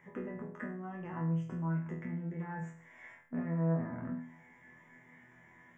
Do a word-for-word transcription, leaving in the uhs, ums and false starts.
Bir de bıkkınlığa gelmiştim artık, hani biraz e,